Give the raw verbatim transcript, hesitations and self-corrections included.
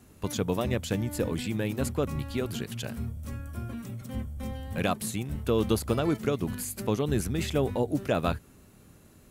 potrzebowania pszenicy ozimej na składniki odżywcze. Rapsin to doskonały produkt stworzony z myślą o uprawach